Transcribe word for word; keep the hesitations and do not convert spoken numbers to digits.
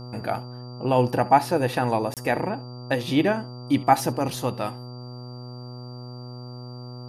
blanca, la ultrapassa deixant-la a l'esquerra, es gira i passa per sota.